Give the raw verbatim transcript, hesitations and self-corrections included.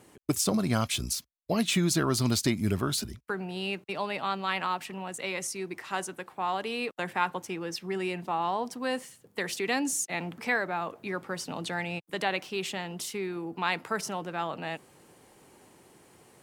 With so many options, why choose Arizona State University? For me, the only online option was A S U because of the quality. Their faculty was really involved with their students and care about your personal journey, the dedication to my personal development.